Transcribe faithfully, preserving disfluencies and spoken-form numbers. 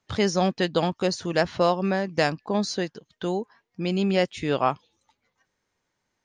Présente donc sous la forme d'un concerto miniature.